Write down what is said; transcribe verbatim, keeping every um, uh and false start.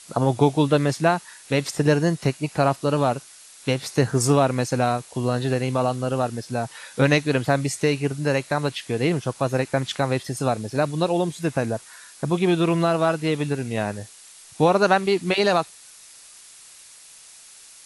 Ama Google'da mesela web sitelerinin teknik tarafları var. Web site hızı var mesela. Kullanıcı deneyim alanları var mesela. Örnek veriyorum, sen bir siteye girdiğinde reklam da çıkıyor değil mi? Çok fazla reklam çıkan web sitesi var mesela. Bunlar olumsuz detaylar. Ya bu gibi durumlar var diyebilirim yani. Bu arada ben bir maile bak